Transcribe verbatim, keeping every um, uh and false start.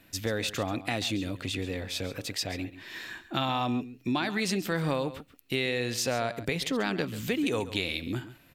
is very strong, as you know, because you're there, so that's exciting. Um, my reason for hope is uh, based around a video game